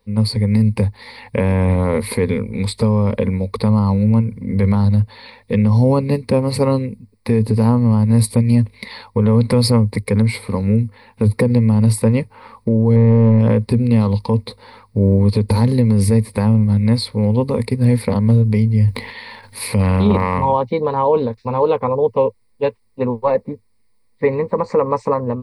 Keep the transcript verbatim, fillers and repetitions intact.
نفسك ان انت آه، في المستوى المجتمع عموما، بمعنى ان هو ان انت مثلا ت- تتعامل مع ناس تانية. ولو انت مثلا ما بتتكلمش في العموم، تتكلم مع ناس تانية وتبني علاقات وتتعلم ازاي تتعامل مع الناس، والموضوع ده اكيد هيفرق على المدى البعيد يعني. ف اكيد، ما هو اكيد، ما انا هقول لك ما انا هقول لك على نقطه جت دلوقتي، في ان انت مثلا مثلا